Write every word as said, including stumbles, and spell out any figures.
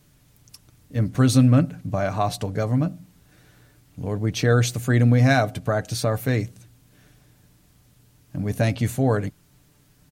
imprisonment by a hostile government. Lord, we cherish the freedom we have to practice our faith, and we thank you for it.